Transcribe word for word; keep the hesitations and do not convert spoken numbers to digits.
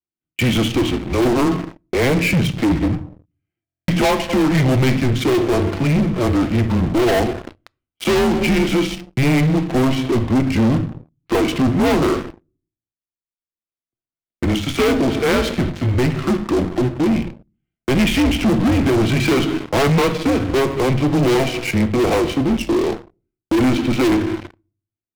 Jesus doesn't know her, and she's pagan. He talks to her, he will make himself unclean under Hebrew law. So Jesus, being of course a good Jew, tries to ignore her. And his disciples ask him to make her go away. And he seems to agree then as he says, I'm not sent but unto the lost sheep of the house of Israel. That is to say,